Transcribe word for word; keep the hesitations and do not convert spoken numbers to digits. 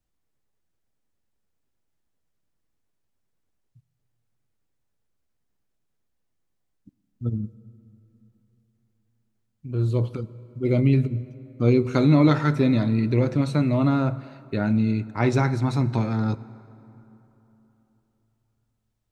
بالظبط. ده جميل ده. طيب خليني اقول لك حاجه تاني. يعني دلوقتي مثلا لو انا يعني عايز احجز مثلا ط-